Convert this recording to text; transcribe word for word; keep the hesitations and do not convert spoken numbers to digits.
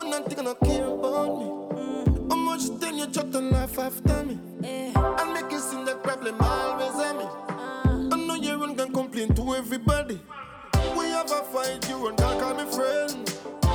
nothing gonna care about me. Mm. How much then you chuck the life after me? Eh. I'll make you see that problem always on me. Uh. I know you run can complain to everybody. We have a fight, you and God call me friend.